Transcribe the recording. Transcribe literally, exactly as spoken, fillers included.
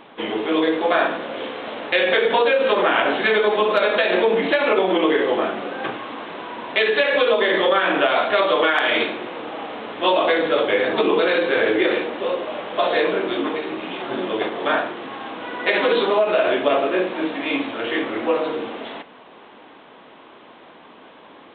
Dico quello che comanda. E per poter tornare si deve comportare bene con chi? Sempre con quello che comanda. E se quello che comanda, casomai, non la pensa bene, quello per essere rieletto fa sempre quello che si dice, quello che comanda. E questo guardate riguarda destra e sinistra, centro, riguarda tutto.